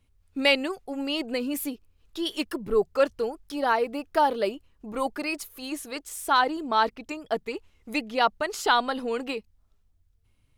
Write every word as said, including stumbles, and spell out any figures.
ਮੈਨੂੰ ਉਮੀਦ ਨਹੀਂ ਸੀ ਕੀ ਇੱਕ ਬ੍ਰੋਕਰ ਤੋਂ ਕਿਰਾਏ ਦੇ ਘਰ ਲਈ ਬ੍ਰੋਕਰੇਜ ਫ਼ੀਸ ਵਿੱਚ ਸਾਰੀ ਮਾਰਕੀਟਿੰਗ ਅਤੇ ਵਿਗਿਆਪਨ ਸ਼ਾਮਲ ਹੋਣਗੇ।